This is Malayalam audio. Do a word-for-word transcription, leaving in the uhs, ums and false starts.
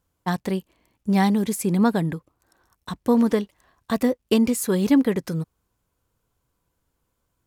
രാത്രി ഞാൻ ഒരു സിനിമ കണ്ടു, അപ്പോ മുതൽ അത് എൻറെ സ്വൈരം കെടുത്തുന്നു.